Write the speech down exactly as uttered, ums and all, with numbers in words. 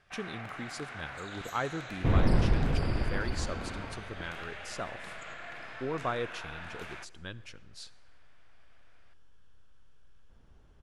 Such an increase of matter would either be by a change of the very substance of the matter itself, or by a change of its dimensions.